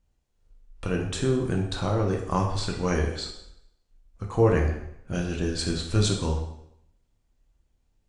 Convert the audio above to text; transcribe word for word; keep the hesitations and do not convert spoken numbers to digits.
but in two entirely opposite ways, according as it is his physical